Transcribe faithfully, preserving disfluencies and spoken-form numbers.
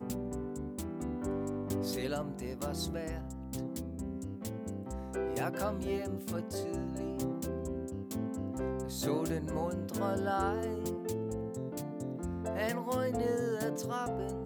selvom det var svært. Jeg kom hjem for tidligt, så den muntre leg. Han røg ned ad trappen,